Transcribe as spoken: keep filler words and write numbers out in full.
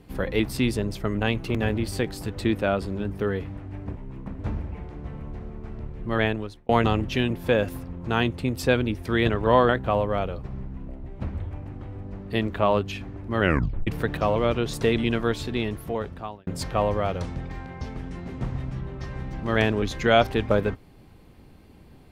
for eight seasons from nineteen ninety-six to two thousand three. Moran was born on June fifth, nineteen seventy-three in Aurora, Colorado. In college, Moran played for Colorado State University in Fort Collins, Colorado. Moran was drafted by the